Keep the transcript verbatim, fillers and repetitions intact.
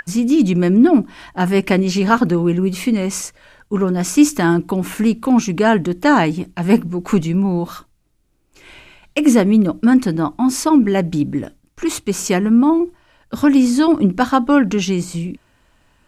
Zidi du même nom, avec Annie Girardot et Louis de Funès, où l'on assiste à un conflit conjugal de taille, avec beaucoup d'humour. Examinons maintenant ensemble la Bible. Plus spécialement, relisons une parabole de Jésus.